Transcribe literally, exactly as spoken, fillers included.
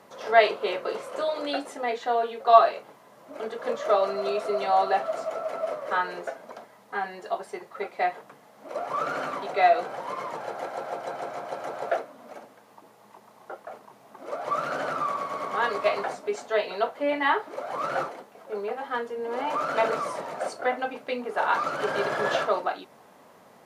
straight here, but you still need to make sure you've got it under control and using your left hand, and obviously the quicker you go. I'm getting to be straightening up here now. Bring the other hand in the way. Remember, spreading up your fingers out gives you the control that you